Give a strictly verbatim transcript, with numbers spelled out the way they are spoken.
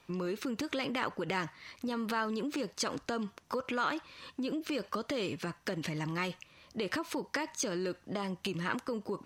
mới phương thức lãnh đạo của Đảng nhằm vào những việc trọng tâm, cốt lõi, những việc có thể và cần phải làm ngay để khắc phục các trở lực đang kìm hãm công cuộc